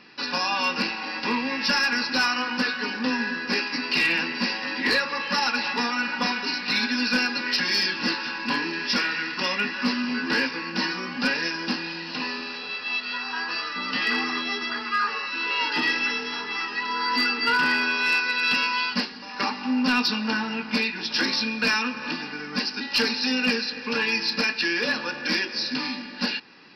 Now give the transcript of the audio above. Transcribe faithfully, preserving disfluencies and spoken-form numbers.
Moonshiners gotta make a move if you can. Everybody's running from the skeeters and the triggers. Moonshiners running from the revenue man. Cottonmouths and alligators chasing down a figure. It's the chasingest place that you ever did see.